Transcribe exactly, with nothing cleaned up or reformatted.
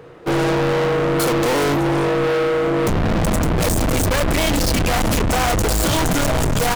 Rest in peace, my bitch, she got me by the super. Yeah,